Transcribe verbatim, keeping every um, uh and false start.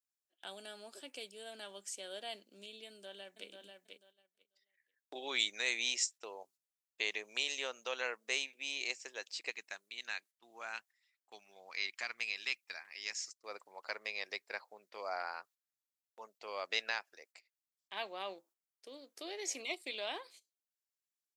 a una monja que ayuda a una boxeadora en Million Dollar Baby. Uy, no he visto. Pero en Million Dollar Baby, esta es la chica que también actúa como eh, Carmen Electra. Ella actúa como Carmen Electra junto a junto a Ben Affleck. Ah, wow. Tú, tú eres cinéfilo, ¿ah? ¿eh?